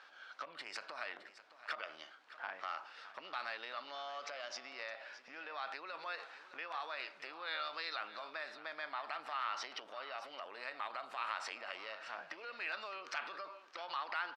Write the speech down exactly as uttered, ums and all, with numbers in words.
咁其實都係吸引嘅。係嚇，咁但係你諗咯，即係有時啲嘢，要你話屌你可唔可以？你話喂，屌你可唔可以能夠咩咩咩牡丹花下死做鬼啊風流？你喺牡丹花下死就係啫。屌都未諗到摘到多多牡丹，